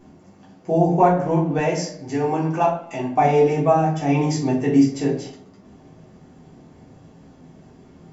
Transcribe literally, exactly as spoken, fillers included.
Poh Huat Road West German Club and Paya Lebar Chinese Methodist Church.